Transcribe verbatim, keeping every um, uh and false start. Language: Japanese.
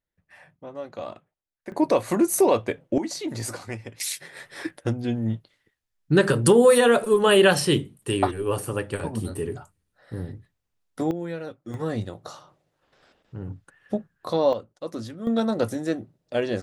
ま、なんか、ってことはフルーツソーダって美味しいんですかね？単純に。なんかどうやらうまいらしいっていあ、う噂だけはそう聞いてる。なんだ。うん。どうやらうまいのか。うん。そっか。あと自分がなんか全然、あれじゃないです